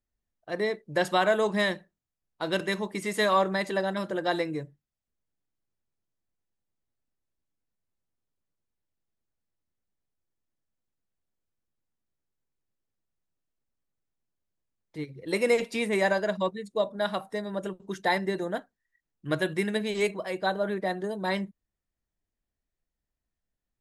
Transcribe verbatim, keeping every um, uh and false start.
अरे दस बारह लोग हैं। अगर देखो किसी से और मैच लगाना हो तो लगा लेंगे। ठीक है, लेकिन एक चीज है यार, अगर हॉबीज को अपना हफ्ते में मतलब कुछ टाइम दे दो ना, मतलब दिन में भी एक एक आध बार भी टाइम दे दो, माइंड